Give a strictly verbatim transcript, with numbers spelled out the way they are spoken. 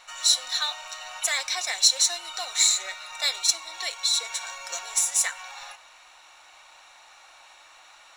熏陶，在开展学生运动时，带领宣传队宣传革命思想。